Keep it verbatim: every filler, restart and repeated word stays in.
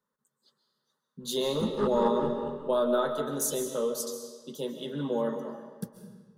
Jiang Wan, while not given the same post, became even more important.